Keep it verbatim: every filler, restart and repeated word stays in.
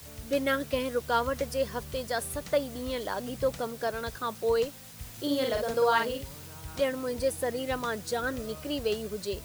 बिना कंहिं रुकावट जे हफ़्ते जा सत ई ॾींहं लाॻीतो कम करण खां पोइ ईअं लॻंदो आहे ॼण मुंहिंजे शरीर मां जान निकिरी वई हुजे।